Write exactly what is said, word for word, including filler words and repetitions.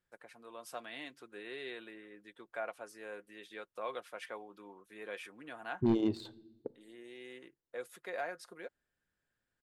da questão do lançamento dele, de que o cara fazia dias de autógrafo, acho que é o do Vieira Júnior, né? Isso. E eu fiquei, aí eu descobri